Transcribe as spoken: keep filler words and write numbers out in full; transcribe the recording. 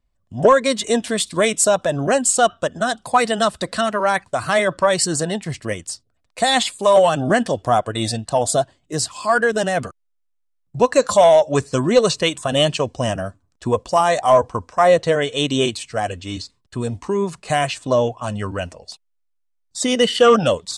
Mortgage interest rates up and rents up, but not quite enough to counteract the higher prices and interest rates. Cash flow on rental properties in Tulsa is harder than ever. Book a call with the Real Estate Financial Planner to apply our proprietary eighty-eight strategies to improve cash flow on your rentals. See the show notes